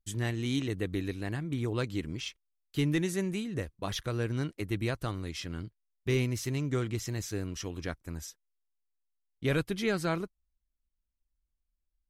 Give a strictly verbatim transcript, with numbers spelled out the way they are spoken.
öznelliğiyle de belirlenen bir yola girmiş, kendinizin değil de başkalarının edebiyat anlayışının, beğenisinin gölgesine sığınmış olacaktınız. Yaratıcı yazarlık